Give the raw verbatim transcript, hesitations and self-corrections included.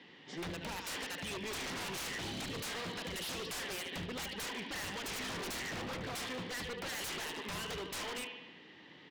In the process, I do music on this. You got all stuff in the show's period. We like to be found one time. I work hard to dance for bad. Back with my little pony.